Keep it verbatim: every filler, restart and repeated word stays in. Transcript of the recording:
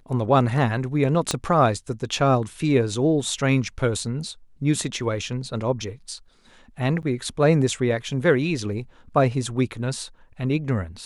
On the one hand, we are not surprised that the child fears all strange persons, new situations, and objects, and we explain this reaction very easily by his weakness and ignorance.